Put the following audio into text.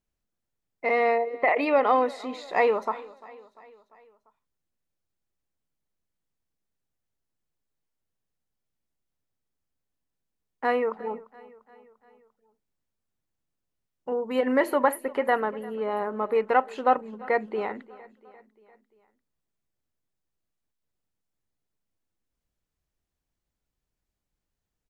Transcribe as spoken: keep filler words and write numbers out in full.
آه تقريبا اه الشيش، ايوه صح. ايوه فهمت. وبيلمسوا بس كده، ما بي ما بيضربش ضرب بجد يعني.